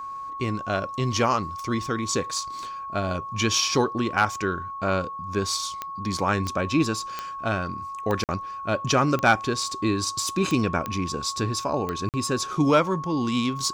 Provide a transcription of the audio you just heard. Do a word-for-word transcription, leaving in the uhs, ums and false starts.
in uh, in John three thirty-six, uh, just shortly after uh, this these lines by Jesus, um, or John, uh, John the Baptist is speaking about Jesus to his followers, and he says, "Whoever believes